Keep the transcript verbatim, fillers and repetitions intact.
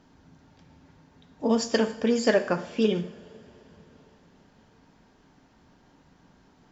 остров призраков фильм